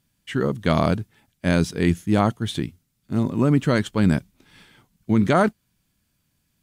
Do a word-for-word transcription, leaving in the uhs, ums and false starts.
of God as a theocracy. Now, let me try to explain that. When God